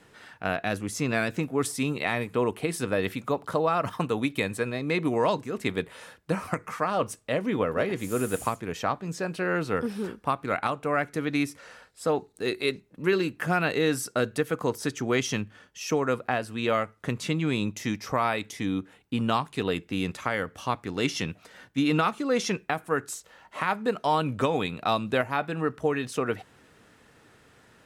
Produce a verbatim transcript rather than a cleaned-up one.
uh, as we've seen. And I think we're seeing anecdotal cases of that. If you go, go out on the weekends, and maybe we're all guilty of it, there are crowds everywhere, right? Yes. If you go to the popular shopping centers or mm-hmm. popular outdoor activities. So it, it really kind of is a difficult situation, short of as we are continuing to try to inoculate the entire population. The inoculation efforts have been ongoing. Um, there have been reported sort of